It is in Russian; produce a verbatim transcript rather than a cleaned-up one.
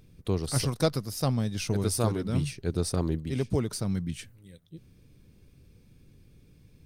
Тоже а с... шорткат — это самая дешевая это история, самый да? бич, это самый бич. Или Полик самый бич? Нет.